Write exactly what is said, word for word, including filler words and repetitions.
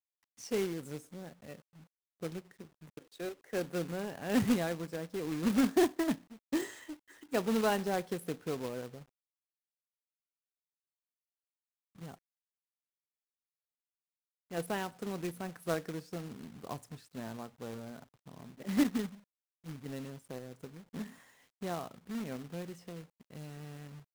Şey yazıyorsun değil mi? Eee, balık burcu kadını yay burcu erkeği uyumlu. Ya bunu bence herkes yapıyor bu arada. Ya, ya sen yaptırmadıysan kız arkadaşın atmıştır yani bak böyle tamam diye. İlgileniyorsa eğer tabii. Ya bilmiyorum böyle şey. eee,